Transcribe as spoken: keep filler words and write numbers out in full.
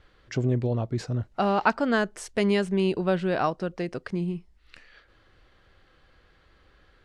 čo v nej bolo napísané. Uh, ako nad peniazmi uvažuje autor tejto knihy?